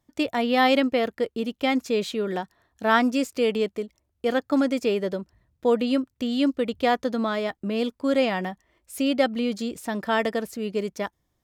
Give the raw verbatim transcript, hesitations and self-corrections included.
ഇരുപത്തിഅയ്യായിരം പേർക്ക് ഇരിക്കാൻ ശേഷിയുള്ള റാഞ്ചി സ്റ്റേഡിയത്തിൽ ഇറക്കുമതി ചെയ്തതും പൊടിയും തീയും പിടിക്കാത്തതുമായ മേൽക്കൂരയാണ് സിഡബ്ള്യുജി സംഘാടകർ സ്വീകരിച്ച